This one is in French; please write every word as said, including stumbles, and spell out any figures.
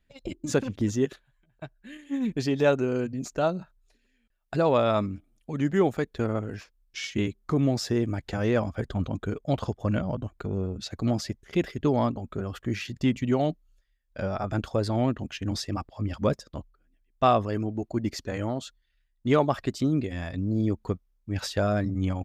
Ça fait plaisir. J'ai l'air de d'une star. Alors, hem, au début, en fait, heu, j j'ai commencé ma carrière, en fait, en tant qu'entrepreneur. Donc, heu, ça a commencé très, très tôt, hein. Donc, heu, lorsque j'étais étudiant, heu, à vingt-trois ans, donc j'ai lancé ma première boîte. Donc, pas vraiment beaucoup d'expérience, ni en marketing, heu, ni au commercial, ni en